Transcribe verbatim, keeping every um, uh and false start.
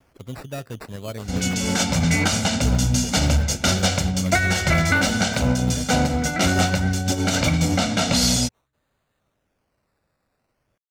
Putem să dacă cineva are